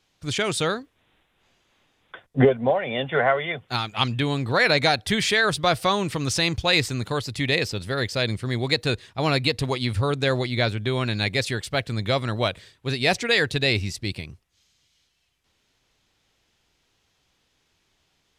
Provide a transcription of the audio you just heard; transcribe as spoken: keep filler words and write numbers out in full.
to the show, sir. Good morning, Andrew. How are you? Um, I'm doing great. I got two sheriffs by phone from the same place in the course of two days, so it's very exciting for me. We'll get to. I want to get to what you've heard there, what you guys are doing, and I guess you're expecting the governor. What was it, yesterday or today? He's speaking.